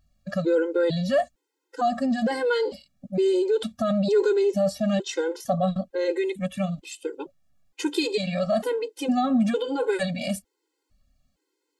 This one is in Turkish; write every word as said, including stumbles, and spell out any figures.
kalıyorum böylece. Kalkınca da hemen bir YouTube'dan bir yoga meditasyonu açıyorum. Sabah e, günlük rutin oluşturdum. Çok iyi geliyor. Zaten bittiğim zaman vücudumda böyle bir